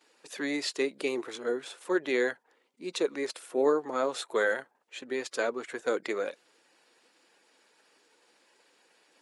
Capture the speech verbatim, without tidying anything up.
Three state game preserves for deer, each at least four miles square, should be established without delay.